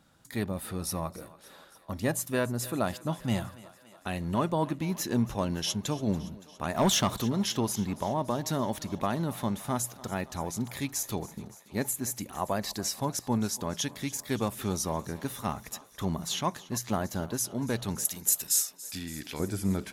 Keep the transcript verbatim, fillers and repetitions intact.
Gräberfürsorge. Und jetzt werden es vielleicht noch mehr. Ein Neubaugebiet im polnischen Torun. Bei Ausschachtungen stoßen die Bauarbeiter auf die Gebeine von fast dreitausend Kriegstoten. Jetzt ist die Arbeit des Volksbundes Deutsche Kriegsgräberfürsorge gefragt. Thomas Schock ist Leiter des Umbettungsdienstes. Die Leute sind natürlich